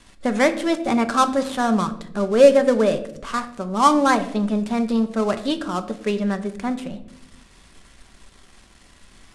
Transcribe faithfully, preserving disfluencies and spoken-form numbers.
The virtuous and accomplished Charlemont, a Whig of the Whigs, passed a long life in contending for what he called the freedom of his country.